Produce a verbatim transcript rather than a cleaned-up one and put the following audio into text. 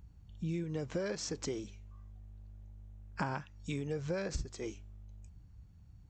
University, a university.